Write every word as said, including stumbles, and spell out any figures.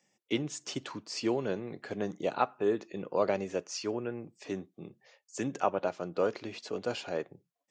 Institutionen können ihr Abbild in Organisationen finden, sind aber davon deutlich zu unterscheiden.